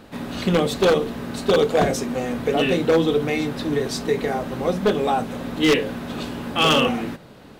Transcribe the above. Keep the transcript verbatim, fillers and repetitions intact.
you know, still still a classic, man. But yeah. I think those are the main two that stick out the most. It's been a lot, though. Yeah. Um,